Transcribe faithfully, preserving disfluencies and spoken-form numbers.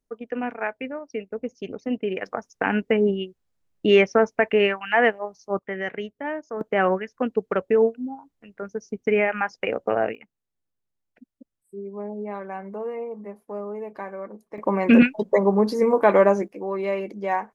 poquito más rápido, siento que sí lo sentirías bastante y, y eso hasta que una de dos, o te derritas o te ahogues con tu propio humo, entonces sí sería más feo todavía. Y bueno, y hablando de, de fuego y de calor, te comento Ujú. que tengo muchísimo calor, así que voy a ir ya